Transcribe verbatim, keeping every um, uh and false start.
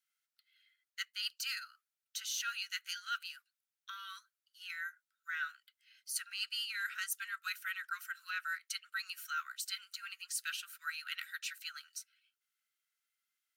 that they do to show you that they love you all year round. So maybe your husband or boyfriend or girlfriend, whoever, didn't bring you flowers, didn't do anything special for you, and it hurt your feelings.